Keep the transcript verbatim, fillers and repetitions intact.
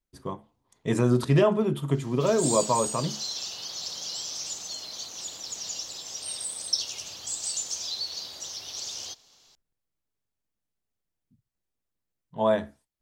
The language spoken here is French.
quoi. Et t'as d'autres idées un peu de trucs que tu voudrais ou à part euh, Starly? Ouais.